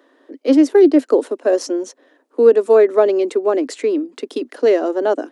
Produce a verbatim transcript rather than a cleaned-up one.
It is very difficult for persons who would avoid running into one extreme to keep clear of another.